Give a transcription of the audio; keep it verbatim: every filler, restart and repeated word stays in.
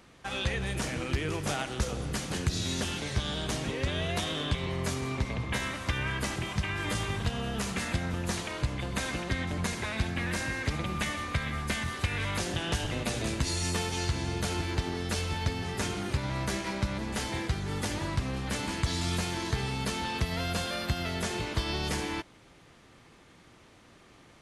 Living and a little about love. Yeah.